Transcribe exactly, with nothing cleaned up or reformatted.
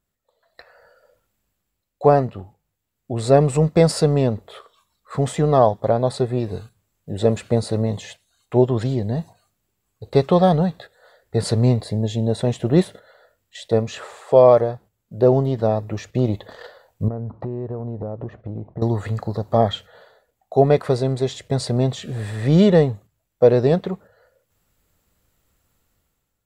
Quando usamos um pensamento funcional para a nossa vida, usamos pensamentos todo o dia, né? Até toda a noite, pensamentos, imaginações, tudo isso, estamos fora da unidade do Espírito. Manter a unidade do Espírito pelo vínculo da paz. Como é que fazemos estes pensamentos virem para dentro?